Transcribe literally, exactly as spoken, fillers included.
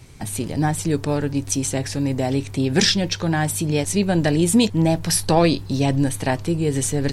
nasilja. Nasilje u porodici, seksualni delikti, vršnjačko nasilje, svi vandalizmi, ne postoji jedna strategija za sve vrste